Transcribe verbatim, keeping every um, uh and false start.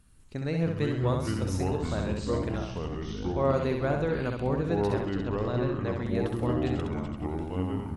Can they have been once a single planet broken up, or are they rather an abortive attempt at a planet never yet formed into one?